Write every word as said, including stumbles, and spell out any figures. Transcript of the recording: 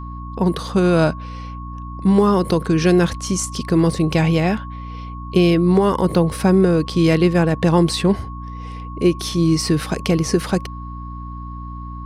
entre euh, moi en tant que jeune artiste qui commence une carrière et moi en tant que femme qui allait vers la péremption et qui, se fra- qui allait se fracasser.